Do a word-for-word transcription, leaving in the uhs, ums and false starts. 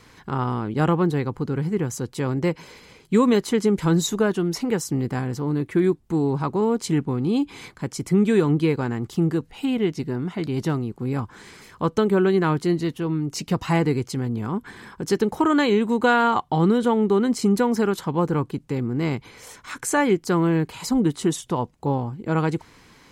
어, 여러 번 저희가 보도를 해드렸었죠. 근데 요 며칠 지금 변수가 좀 생겼습니다. 그래서 오늘 교육부하고 질본이 같이 등교 연기에 관한 긴급 회의를 지금 할 예정이고요. 어떤 결론이 나올지는 이제 좀 지켜봐야 되겠지만요. 어쨌든 코로나십구가 어느 정도는 진정세로 접어들었기 때문에 학사 일정을 계속 늦출 수도 없고 여러 가지